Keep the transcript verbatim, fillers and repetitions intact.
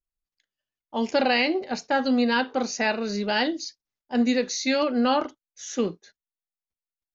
El terreny està dominat per serres i valls en direcció nord-sud.